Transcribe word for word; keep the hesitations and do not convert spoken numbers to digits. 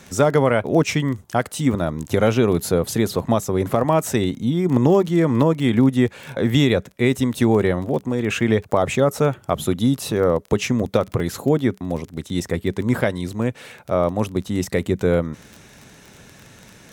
заговора очень активно тиражируется в средствах массовой информации, и многие-многие люди верят этим теориям. Вот мы решили пообщаться, обсудить, почему так происходит. Может быть, есть какие-то механизмы, может быть, есть какие-то